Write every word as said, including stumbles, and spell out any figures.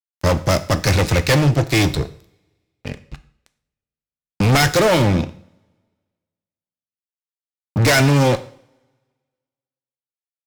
para pa, pa que refresquemos un poquito. Macron ganó